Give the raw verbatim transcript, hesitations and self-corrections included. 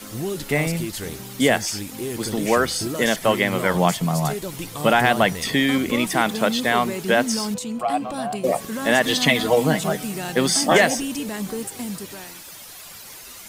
game, yes, was the worst N F L game I've ever watched in my life. But I had like two anytime touchdown bets, and that just changed the whole thing. Like it was, yes.